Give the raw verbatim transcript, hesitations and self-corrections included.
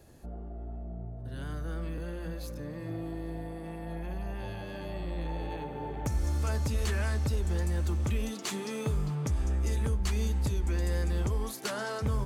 Рядом есть ты. Потерять тебя нету причин, и любить тебя я не устану.